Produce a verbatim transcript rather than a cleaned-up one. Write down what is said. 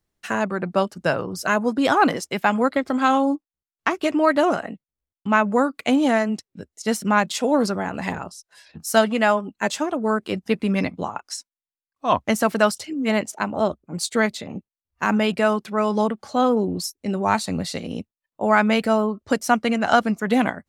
hybrid of both of those. I will be honest. If I'm working from home, I get more done. My work and just my chores around the house. So, you know, I try to work in fifty minute blocks. Oh. And so for those ten minutes, I'm up, I'm stretching. I may go throw a load of clothes in the washing machine, or I may go put something in the oven for dinner.